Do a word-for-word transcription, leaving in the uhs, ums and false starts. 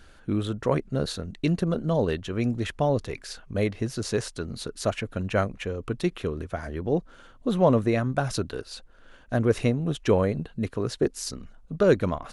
whose adroitness and intimate knowledge of English politics made his assistance at such a conjuncture particularly valuable, was one of the ambassadors, and with him was joined Nicholas Witsen, the burgomaster